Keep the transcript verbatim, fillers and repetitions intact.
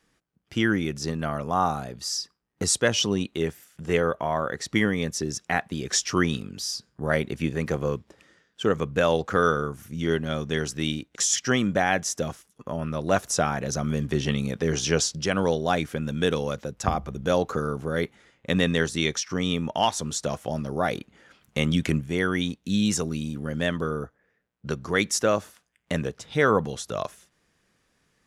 periods in our lives, especially if there are experiences at the extremes, right? If you think of a sort of a bell curve, you know, there's the extreme bad stuff on the left side as I'm envisioning it. There's just general life in the middle at the top of the bell curve, right? And then there's the extreme awesome stuff on the right. And you can very easily remember the great stuff and the terrible stuff